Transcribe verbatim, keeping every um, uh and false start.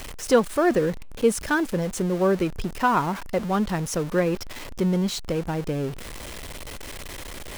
Still further, his confidence in the worthy Picard, at one time so great, diminished day by day.